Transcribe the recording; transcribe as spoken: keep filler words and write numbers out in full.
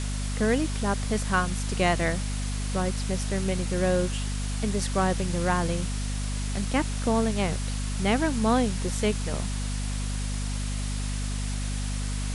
Curly clapped his hands together, writes Mister Minnie-de-Roge in describing the rally, and kept calling out, "Never mind the signal."